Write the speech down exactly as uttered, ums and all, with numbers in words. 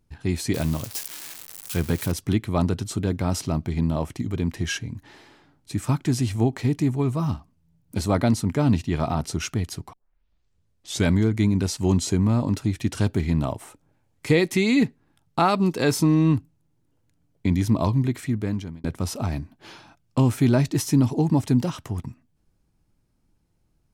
rief sie erneut. Rebekkas Blick wanderte zu der Gaslampe hinauf, die über dem Tisch hing. Sie fragte sich, wo Katie wohl war. Es war ganz und gar nicht ihre Art, zu spät zu kommen. Samuel ging in das Wohnzimmer und rief die Treppe hinauf. »Katie, Abendessen!« In diesem Augenblick fiel Benjamin etwas ein. »Oh, vielleicht ist sie noch oben auf dem Dachboden.«